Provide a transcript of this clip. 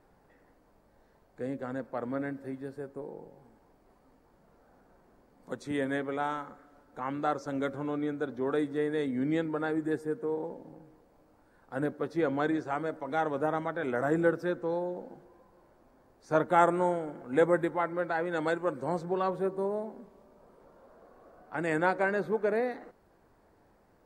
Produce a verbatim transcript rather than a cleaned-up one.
કંઈક આને પરમાનન્ટ થઈ જશે તો પછી એને પેલા કામદાર સંગઠનોની અંદર જોડાઈ જઈને યુનિયન બનાવી દેશે તો અને પછી અમારી સામે પગાર વધારા માટે લડાઈ લડશે તો સરકારનું લેબર ડિપાર્ટમેન્ટ આવીને અમારી પર ધોંસ બોલાવશે તો અને એના કારણે શું કરે